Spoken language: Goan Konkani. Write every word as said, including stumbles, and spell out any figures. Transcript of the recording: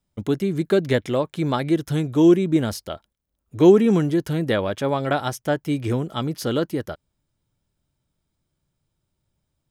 गणपती विकत घेतलो की मागीर थंय गौरी बीन आसता. गौरी म्हणजे थंय देवाच्या वांगडा आसता ती घेवन आमी चलत येतात.